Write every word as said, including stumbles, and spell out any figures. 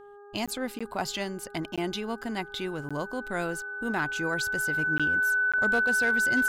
Answer a few questions, and Angie will connect you with local pros who match your specific needs. Or book a service instantly